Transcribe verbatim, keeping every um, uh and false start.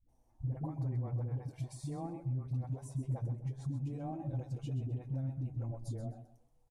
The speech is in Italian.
Per quanto riguarda le retrocessioni, l'ultima classificata di ciascun girone retrocede direttamente in promozione.